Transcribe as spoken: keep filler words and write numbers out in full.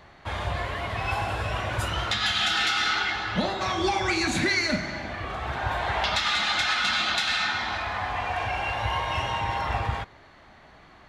All my warriors here.